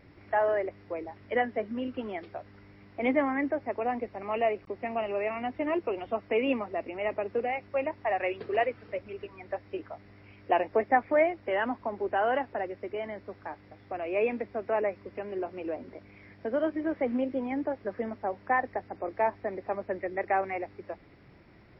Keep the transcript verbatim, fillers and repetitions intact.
de la escuela. Eran seis mil quinientos. En ese momento, ¿se acuerdan que se armó la discusión con el gobierno nacional? Porque nosotros pedimos la primera apertura de escuelas para revincular esos seis mil quinientos chicos. La respuesta fue, te damos computadoras para que se queden en sus casas. Bueno, y ahí empezó toda la discusión del dos mil veinte. Nosotros esos seis mil quinientos los fuimos a buscar casa por casa, empezamos a entender cada una de las situaciones.